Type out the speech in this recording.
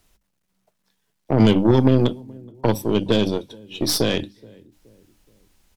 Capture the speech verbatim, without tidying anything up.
I'm a woman of the desert, she said.